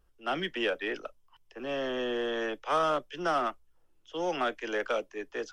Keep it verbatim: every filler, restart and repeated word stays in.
나미비아를 되네 바 빛나 조응하길래가 때